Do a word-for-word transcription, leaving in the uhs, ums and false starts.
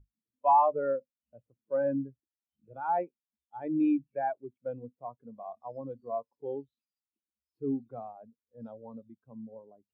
father, as a friend, that I I need that which Ben was talking about. I want to draw close to God, and I want to become more like